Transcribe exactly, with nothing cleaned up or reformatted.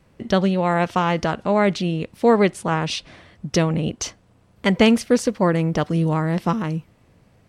wrfi.org forward slash donate. And thanks for supporting W R F I.